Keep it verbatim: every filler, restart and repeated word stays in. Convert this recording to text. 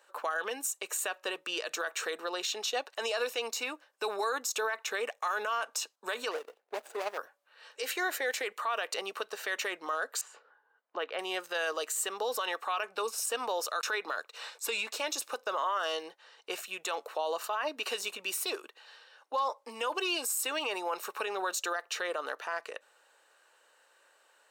requirements except that it be a direct trade relationship. And the other thing too, the words direct trade are not regulated whatsoever. If you're a fair trade product and you put the fair trade marks, like any of the like symbols on your product, those symbols are trademarked. So you can't just put them on if you don't qualify because you could be sued. Well, nobody is suing anyone for putting the words direct trade on their packet.